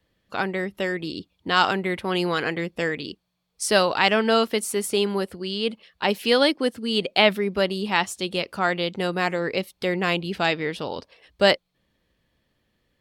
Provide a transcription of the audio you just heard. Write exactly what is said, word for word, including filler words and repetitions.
under thirty, not under twenty-one, under thirty. So I don't know if it's the same with weed. I feel like with weed, everybody has to get carded no matter if they're ninety-five years old. But